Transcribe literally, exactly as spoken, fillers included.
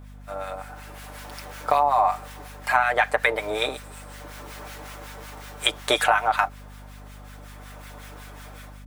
เออก็ถ้าอยากจะเป็นอย่างนี้อีกกี่ครั้งอะครับ